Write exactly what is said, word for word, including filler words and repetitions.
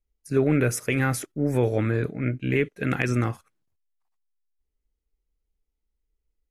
Sohn des Ringers Uwe Rommel und lebt in Eisenach.